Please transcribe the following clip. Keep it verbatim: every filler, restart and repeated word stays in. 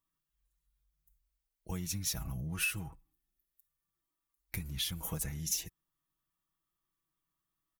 我已经想了无数跟你生活在一起。